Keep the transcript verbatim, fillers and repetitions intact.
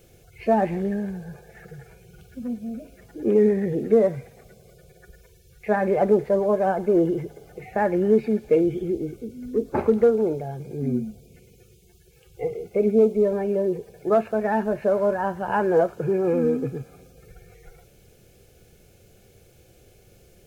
Saturday. Yeah. Saturday I do some what I do. Saturday music they could do that. There is maybe a little was for a so or a fan.